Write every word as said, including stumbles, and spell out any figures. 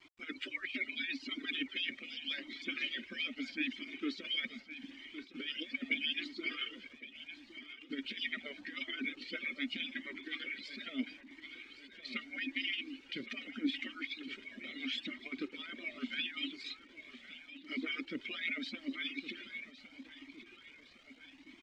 Unfortunately, so many people like studying prophecy focus on the enemies of the kingdom of God instead of the kingdom of God itself. So we need to focus first and foremost on what the Bible reveals about the plan of salvation.